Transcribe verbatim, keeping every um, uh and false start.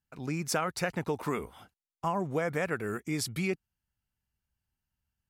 leads our technical crew. Our web editor is Beat.